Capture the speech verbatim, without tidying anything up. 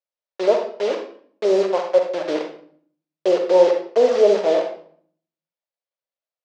Merci finit par s'attirer, et au onzième vers,